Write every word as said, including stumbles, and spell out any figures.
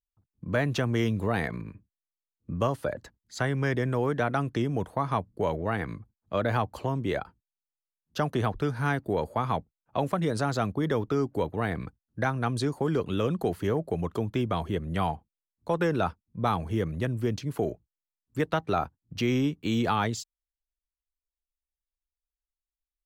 Benjamin Graham. Buffett say mê đến nỗi đã đăng ký một khóa học của Graham ở Đại học Columbia. Trong kỳ học thứ hai của khóa học, ông phát hiện ra rằng quỹ đầu tư của Graham đang nắm giữ khối lượng lớn cổ phiếu của một công ty bảo hiểm nhỏ, có tên là Bảo hiểm Nhân viên Chính phủ, viết tắt là G E I.